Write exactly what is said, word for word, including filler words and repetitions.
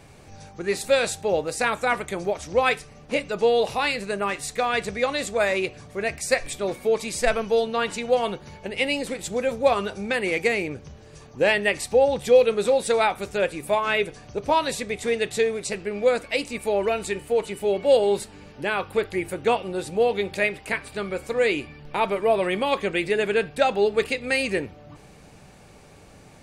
With his first ball, the South African watched right, hit the ball high into the night sky to be on his way for an exceptional forty-seven ball ninety-one, an innings which would have won many a game. Then next ball, Jordan was also out for thirty-five. The partnership between the two, which had been worth eighty-four runs in forty-four balls, now quickly forgotten as Morgan claimed catch number three. Albert rather remarkably delivered a double wicket maiden.